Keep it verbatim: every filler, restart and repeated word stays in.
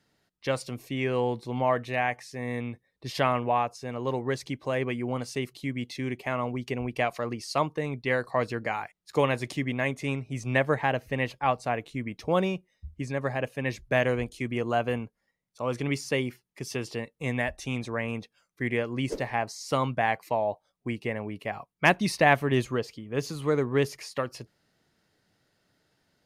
Justin Fields, Lamar Jackson, Deshaun Watson, a little risky play, but you want a safe Q B two to count on week in and week out for at least something, Derek Carr's your guy. He's going as a Q B nineteen. He's never had a finish outside of Q B twenty. He's never had a finish better than Q B eleven. It's always going to be safe, consistent in that teens range for you to at least to have some backfall week in and week out. Matthew Stafford is risky. This is where the risk starts to